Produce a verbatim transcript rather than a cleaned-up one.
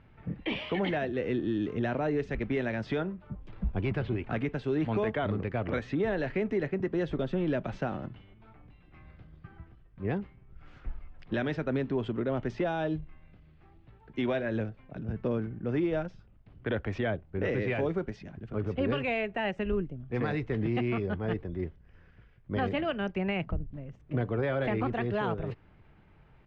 ¿Cómo es la, la, la, la radio esa que piden la canción? Aquí está su disco. Aquí está su disco. Monte Carlo. Monte Carlo. Recibían a la gente y la gente pedía su canción y la pasaban. ¿Ya? La Mesa también tuvo su programa especial. Igual a los, a los de todos los días. Pero especial. Pero eh, especial. Hoy fue especial. Hoy fue hoy fue especial. Sí, porque está, es el último. Es sí. más distendido, es más distendido. Me, no, si algo no tiene... Es, me acordé ahora que dijiste eso de,